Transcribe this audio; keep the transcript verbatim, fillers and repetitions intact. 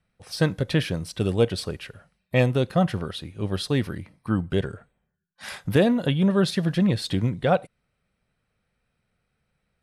sent petitions to the legislature, and the controversy over slavery grew bitter. Then a University of Virginia student got